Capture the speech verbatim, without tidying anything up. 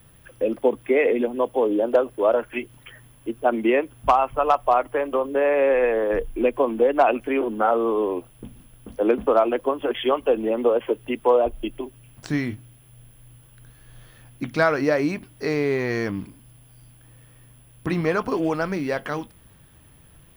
el por qué ellos no podían de actuar así. Y también pasa la parte en donde le condena al Tribunal Electoral de Concepción teniendo ese tipo de actitud. Sí. Y claro, y ahí, eh, primero pues hubo una medida cautelar.